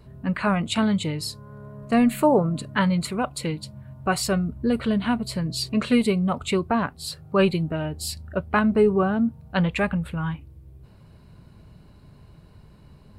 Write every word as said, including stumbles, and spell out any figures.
and current challenges. They're informed and interrupted by some local inhabitants, including noctule bats, wading birds, a bamboo worm and a dragonfly.